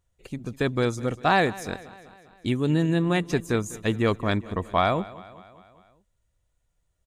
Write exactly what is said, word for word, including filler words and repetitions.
які до тебе звертаються, і вони не мечаться з Ideal Client Profile,